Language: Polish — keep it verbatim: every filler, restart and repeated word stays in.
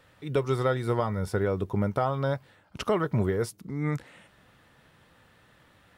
i dobrze zrealizowany serial dokumentalny, aczkolwiek mówię, jest...